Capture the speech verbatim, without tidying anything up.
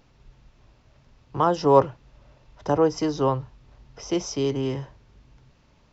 мажор второй сезон все серии